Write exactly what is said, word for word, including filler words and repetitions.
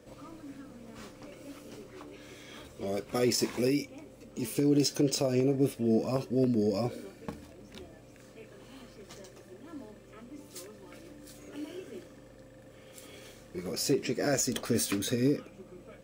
Right, basically you fill this container with water, warm water. We've got citric acid crystals here.